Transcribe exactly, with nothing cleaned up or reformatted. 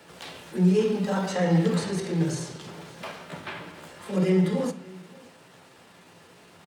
und jeden Tag seinen Luxus genoss. Vor dem Tod